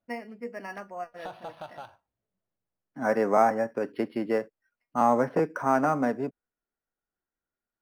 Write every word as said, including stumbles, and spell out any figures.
मैं मुझे बनाना बहुत अच्छा लगता है। अरे वाह, यह तो अच्छी चीज है। हाँ, वैसे खाना मैं भी